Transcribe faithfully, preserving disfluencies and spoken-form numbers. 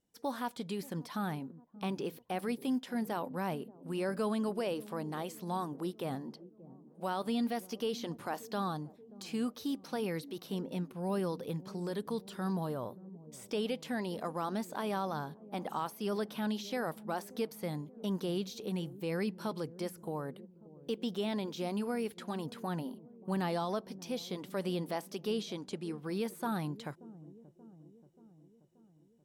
We'll have to do some time, and if everything turns out right, we are going away for a nice long weekend. While the investigation pressed on, two key players became embroiled in political turmoil. State Attorney Aramis Ayala and Osceola County Sheriff Russ Gibson engaged in a very public discord. It began in January of twenty twenty, when Ayala petitioned for the investigation to be reassigned to her.